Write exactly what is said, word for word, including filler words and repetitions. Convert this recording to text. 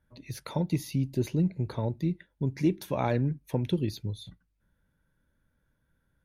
ist County Seat des Lincoln County und lebt vor allem vom Tourismus.